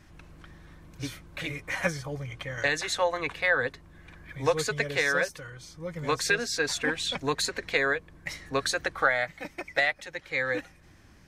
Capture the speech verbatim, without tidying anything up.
He, he, as he's holding a carrot. As he's holding a carrot, looks at the at carrot, sisters, looks at his sisters, looks at the carrot, looks at the crack, back to the carrot,